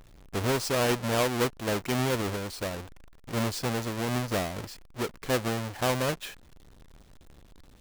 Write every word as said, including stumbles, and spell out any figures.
The hillside now looked like any other hillside, innocent as a woman's eyes, yet covering how much?